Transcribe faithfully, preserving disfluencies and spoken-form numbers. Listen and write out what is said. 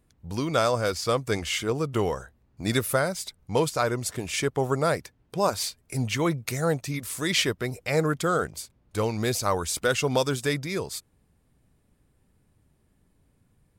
Blue Nile has something she'll adore. Need it fast? Most items can ship overnight. Plus, enjoy guaranteed free shipping and returns. Don't miss our special Mother's Day deals.